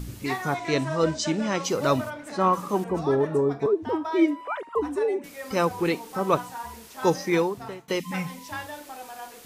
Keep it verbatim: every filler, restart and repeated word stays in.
bị phạt tiền hơn chín mươi hai triệu đồng do không công bố đối với thông tin theo quy định pháp luật. Cổ phiếu tê tê pê